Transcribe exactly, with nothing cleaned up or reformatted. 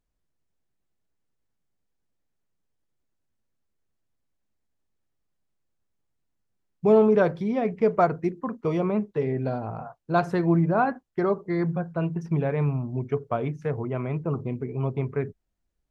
Bueno, mira, aquí hay que partir porque obviamente la, la seguridad creo que es bastante similar en muchos países, obviamente uno siempre, uno siempre